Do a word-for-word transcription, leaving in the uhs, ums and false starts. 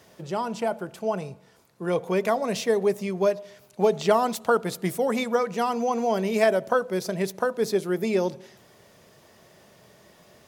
John chapter twenty, real quick. I want to share with you what, what John's purpose. Before he wrote John one one, he had a purpose, and his purpose is revealed